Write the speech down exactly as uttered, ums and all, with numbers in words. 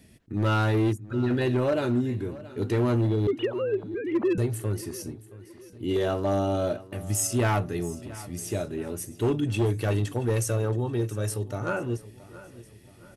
Mas a minha melhor amiga, eu tenho uma amiga da infância, assim, e ela é viciada em One Piece, viciada, e ela, assim, todo dia que a gente conversa, ela em algum momento vai soltar, ah, você